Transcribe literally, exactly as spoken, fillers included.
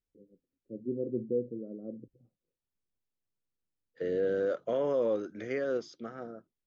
فدي برضو بداية الألعاب بتاعتي. اه آه، اللي هي اسمها